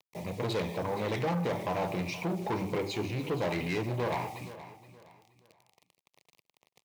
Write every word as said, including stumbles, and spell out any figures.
Ne presentano un elegante apparato in stucco impreziosito da rilievi dorati.